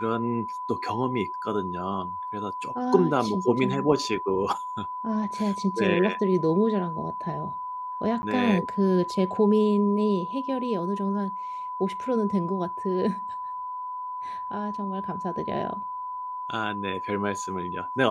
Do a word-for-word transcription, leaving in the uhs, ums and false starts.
그런 또 경험이 있거든요. 그래서 쪼끔 아 더 한번 고민해 진짜. 보시고 아 제가 진짜 네. 연락드리기 너무 잘한 것 같아요. 어 네. 약간 그 제 고민이 해결이 어느 정도 한 오십 프로는 된 것 같은 아 정말 감사드려요. 아 네. 별말씀을요. 네